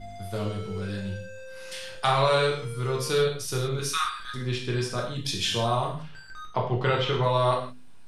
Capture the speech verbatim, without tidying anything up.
velmi povedený. Ale v roce sedmdesát devět, kdy čtyři sta i přišla a pokračovala